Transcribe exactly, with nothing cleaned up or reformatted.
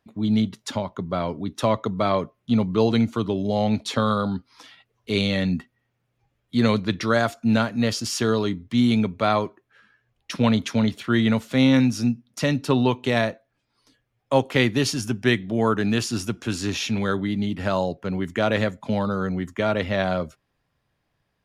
we need to talk about. We talk about, you know, building for the long term and, you know, the draft not necessarily being about twenty twenty-three. You know, fans tend to look at, okay, this is the big board and this is the position where we need help and we've got to have corner and we've got to have